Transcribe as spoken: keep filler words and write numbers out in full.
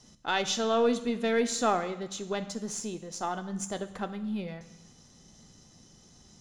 I shall always be very sorry that you went to the sea this autumn instead of coming here."